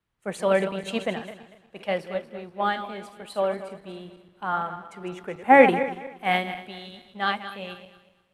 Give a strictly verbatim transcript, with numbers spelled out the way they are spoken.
for solar to be cheap enough, because what we want is for solar to be um, to reach grid parity and be not a